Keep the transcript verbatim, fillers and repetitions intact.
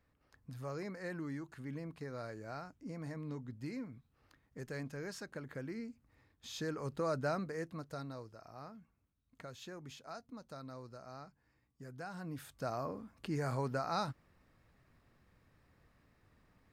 דברים אלו יהיו קבילים כראיה, אם הם נוגדים את האינטרס הכלכלי של אותו אדם בעת מתן ההודעה, כאשר בשעת מתן ההודעה ידע הנפטר כי ההודעה